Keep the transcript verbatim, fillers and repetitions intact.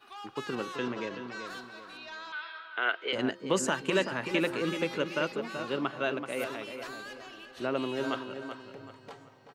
من كتر ما الفيلم جامد. آه بص هحكي لك هحكي لك ايه الفكره بتاعته من غير ما احرق لك اي حاجه. لا لا من غير ما احرق.